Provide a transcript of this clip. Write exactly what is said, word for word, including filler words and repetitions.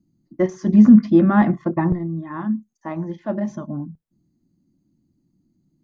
Bis zu diesem Thema im vergangenen Jahr zeigen sich Verbesserungen.